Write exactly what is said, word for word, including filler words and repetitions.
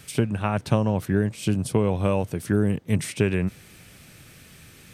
interested in high tunnel, if you're interested in soil health, if you're interested in